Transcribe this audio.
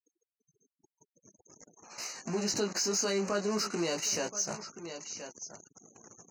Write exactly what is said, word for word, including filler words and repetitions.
Будешь только со своими подружками общаться.